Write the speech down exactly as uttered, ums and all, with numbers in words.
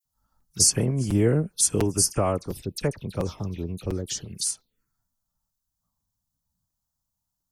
The same year saw the start of the technical handling collections.